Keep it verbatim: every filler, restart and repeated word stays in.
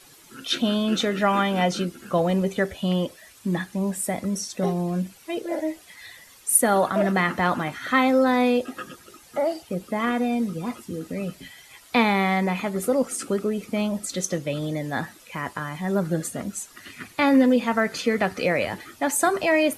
change your drawing as you go in with your paint. Nothing's set in stone. Right, River? So I'm going to map out my highlight. Get that in. Yes, you agree. And I have this little squiggly thing. It's just a vein in the cat eye. I love those things. And then we have our tear duct area. Now some areas